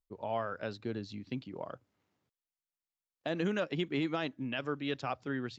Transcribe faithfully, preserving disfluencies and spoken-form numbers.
are as good as you think you are. And who knows, he he might never be a top three receiver.